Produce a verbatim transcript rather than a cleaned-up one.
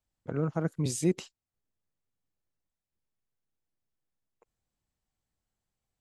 اللون حضرتك مش زيتي.